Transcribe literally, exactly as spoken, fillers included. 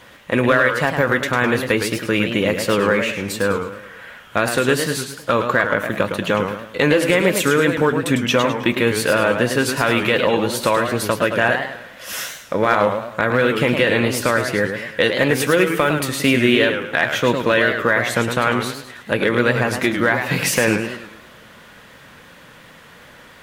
and where I tap every time is basically the acceleration. So uh, so this is, oh crap, I forgot to jump. In this game it's really important to jump because uh, this is how you get all the stars and stuff like that. Oh, wow, I really can't get any stars here. It, and it's really fun to see the uh, actual player crash sometimes. Like, it really has good graphics, and